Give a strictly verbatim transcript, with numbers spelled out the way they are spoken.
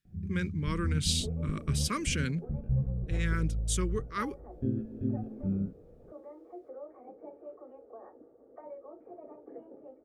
modernist uh, assumption. And so we're, I w-